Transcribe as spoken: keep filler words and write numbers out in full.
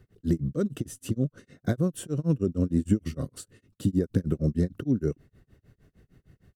les bonnes questions avant de se rendre dans les urgences qui atteindront bientôt leur